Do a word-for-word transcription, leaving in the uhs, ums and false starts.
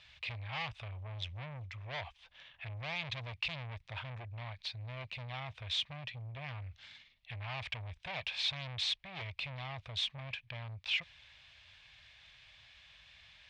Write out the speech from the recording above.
King Arthur was wood wroth, and ran to the king with the hundred knights, and there King Arthur smote him down. And after with that same spear King Arthur smote down th